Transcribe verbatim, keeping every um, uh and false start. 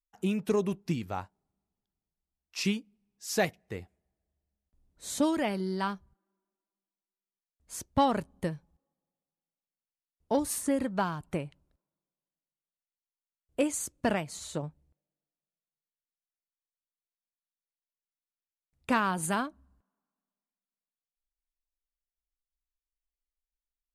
introduttiva. C sette. Sorella. Sport. Osservate. Espresso. Casa.